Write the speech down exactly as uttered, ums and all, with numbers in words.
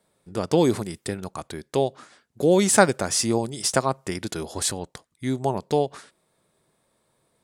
ではどういうふうに言っているのかというと、合意された仕様に従っているという保証というものと、